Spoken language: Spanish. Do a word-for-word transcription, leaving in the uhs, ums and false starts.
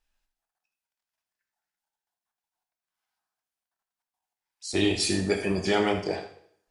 Sí, sí, definitivamente.